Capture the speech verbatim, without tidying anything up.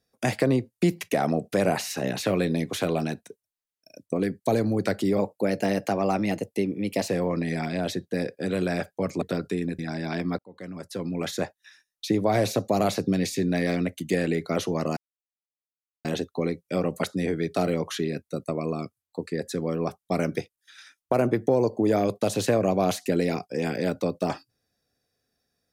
ehkä niin pitkään mun perässä ja se oli niin kuin sellainen, että, että oli paljon muitakin joukkueita ja tavallaan mietittiin, mikä se on ja, ja sitten edelleen Portlandeltiin ja, ja en mä kokenut, että se on mulle se siinä vaiheessa paras, että menisi sinne ja jonnekin G-liigaan suoraan. Ja sitten kun oli Euroopasta niin hyviä tarjouksia, että tavallaan koki, että se voi olla parempi, parempi polku ja ottaa se seuraava askel ja, ja, ja tota,